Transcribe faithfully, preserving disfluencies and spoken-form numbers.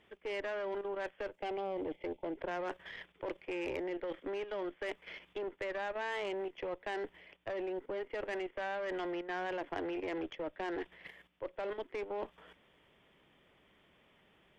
que era de un lugar cercano donde se encontraba, porque en el dos mil once imperaba en Michoacán la delincuencia organizada denominada la familia michoacana. Por tal motivo,